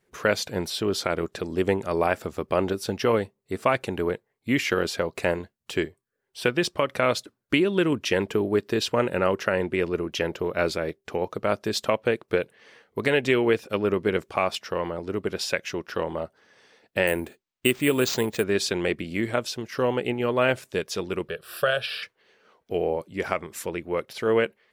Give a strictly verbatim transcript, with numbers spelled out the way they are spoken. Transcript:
pressed and suicidal to living a life of abundance and joy, if I can do it, you sure as hell can too. So this podcast, be a little gentle with this one, and I'll try and be a little gentle as I talk about this topic, but we're going to deal with a little bit of past trauma, a little bit of sexual trauma, and if you're listening to this and maybe you have some trauma in your life that's a little bit fresh, or you haven't fully worked through it,